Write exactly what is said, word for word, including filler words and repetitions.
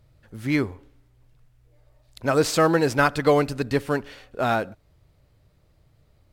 view. Now, this sermon is not to go into the different uh,